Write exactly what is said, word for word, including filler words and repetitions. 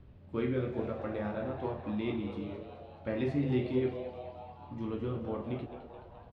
कोई भी अगर कोटा पढ़ने आ रहा है ना तो आप ले लीजिए, पहले से ही लेके जूलॉजी और बॉटनी की